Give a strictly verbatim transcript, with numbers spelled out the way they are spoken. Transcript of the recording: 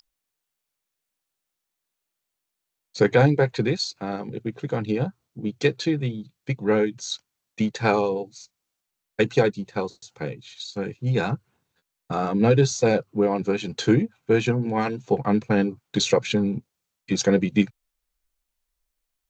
So going back to this, um, if we click on here, we get to the Big Roads details, A P I details page. So here, um, notice that we're on version two. Version one for unplanned disruption is going to be